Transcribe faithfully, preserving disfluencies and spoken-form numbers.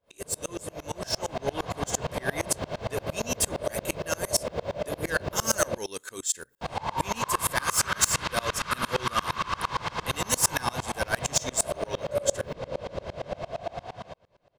It's those emotional roller coaster periods that we need to recognize that we are on a roller coaster. We need to fasten our seatbelts and hold on. And in this analogy that I just used for a roller coaster,